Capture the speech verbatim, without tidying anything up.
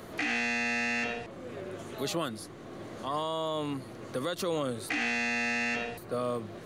Which ones? Um, the retro ones. The